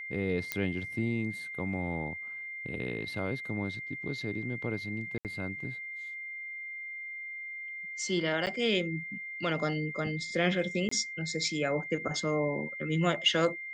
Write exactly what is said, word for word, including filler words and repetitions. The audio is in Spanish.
eh, Stranger Things, como, eh, ¿sabes? Como ese tipo de series me parecen interesantes. Sí, la verdad que, bueno, con, con Stranger Things, no sé si a vos te pasó lo mismo. Yo